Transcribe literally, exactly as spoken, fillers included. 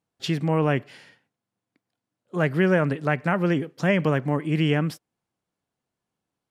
She's more like, like really on the, like not really playing, but like more E D M